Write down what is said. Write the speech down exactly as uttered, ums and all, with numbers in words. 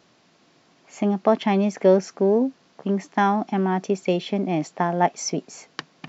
Singapore Chinese Girls' School Queenstown M R T Station and Starlight Suites